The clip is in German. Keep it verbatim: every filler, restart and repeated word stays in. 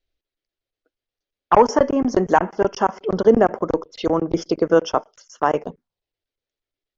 Außerdem sind Landwirtschaft und Rinderproduktion wichtige Wirtschaftszweige.